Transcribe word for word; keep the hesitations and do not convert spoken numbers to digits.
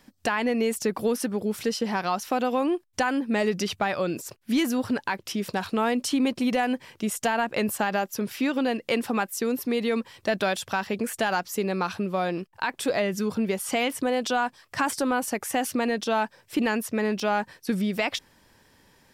deine nächste große berufliche Herausforderung? Dann melde dich bei uns. Wir suchen aktiv nach neuen Teammitgliedern, die Startup Insider zum führenden Informationsmedium der deutschsprachigen Startup-Szene machen wollen. Aktuell suchen wir Sales Manager, Customer Success Manager, Finanzmanager sowie Werkstätten